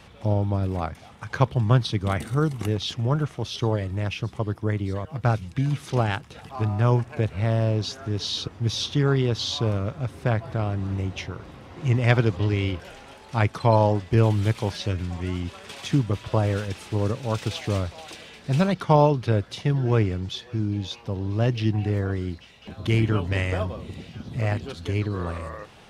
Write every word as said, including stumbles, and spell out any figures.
all my life. A couple months ago, I heard this wonderful story on National Public Radio about B-flat, the note that has this mysterious uh, effect on nature. Inevitably, I called Bill Mickelson, the tuba player at Florida Orchestra, and then I called uh, Tim Williams, who's the legendary Gator man at Gatorland.